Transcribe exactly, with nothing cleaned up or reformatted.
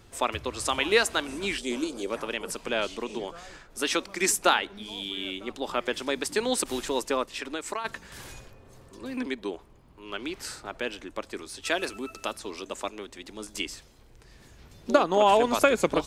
фармит тот же самый лес. На нижней линии в это время цепляют Бруду за счет креста. И неплохо, опять же, Мейба стянулся. Получилось сделать очередной фраг. Ну и на миду. На мид, опять же, телепортируется Чалис. Будет пытаться уже дофармливать, видимо, здесь. Да, ну, ну а он остается против